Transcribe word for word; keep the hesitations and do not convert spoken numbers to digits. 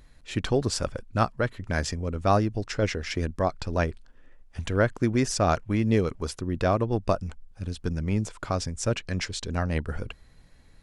She told us of it, not recognizing what a valuable treasure she had brought to light, and directly we saw it, we knew it was the redoubtable button that has been the means of causing such interest in our neighborhood.